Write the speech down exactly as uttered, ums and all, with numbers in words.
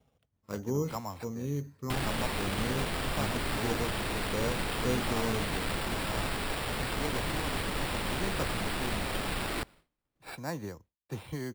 À gauche, premier plan, premier, avec gros super, feuille deしないでよっていう